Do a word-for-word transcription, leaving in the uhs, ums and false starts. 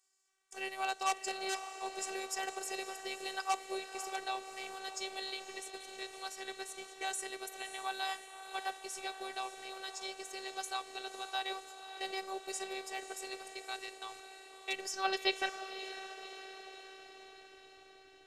रहने वाला तो आप चलिए ऑफिशियल वेबसाइट पर सिलेबस देख लेना, आपको किसी का डाउट नहीं होना चाहिए। मैं लिंक डिस्क्रिप्शन दे दूंगा सिलेबस की, क्या सिलेबस रहने वाला है, बट अब किसी का कोई डाउट नहीं होना चाहिए कि सिलेबस आप गलत बता रहे हो। चलिए मैं ऑफिशियल वेबसाइट पर सिलेबस दिखा देता हूँ। एडमिशन वाले सेक्शन